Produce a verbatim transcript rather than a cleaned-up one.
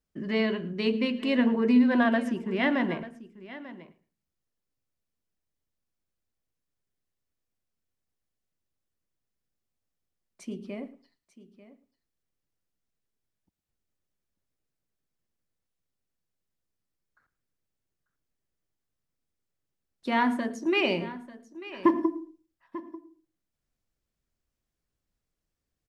देख देख के रंगोली भी बनाना सीख लिया है मैंने। ठीक है। क्या सच में?